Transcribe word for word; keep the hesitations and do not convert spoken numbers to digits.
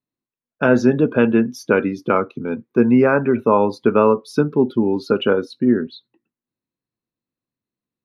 As independent studies document, the Neanderthals developed simple tools such as spears.